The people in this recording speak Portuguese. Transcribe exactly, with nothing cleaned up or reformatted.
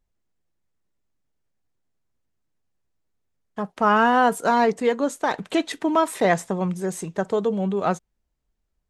Capaz. Ai, tu ia gostar. Porque é tipo uma festa, vamos dizer assim. Tá todo mundo.